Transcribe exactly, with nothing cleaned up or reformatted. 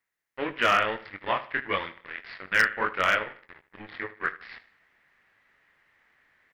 O Giles, you've lost your dwelling place, and therefore, Giles, you'll lose your bricks.